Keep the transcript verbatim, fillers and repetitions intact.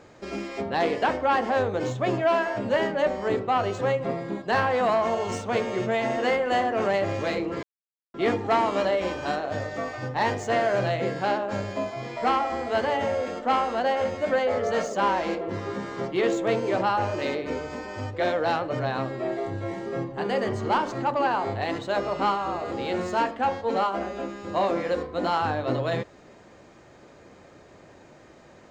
Now you duck right home and swing your arms and everybody swing. Now you all swing your pretty little red wings. You promenade her and serenade her. Promenade, promenade the breeze side. You swing your honey, go round and round. And then it's last couple out and you circle hard. The inside couple dive. Oh, you dip and dive and away.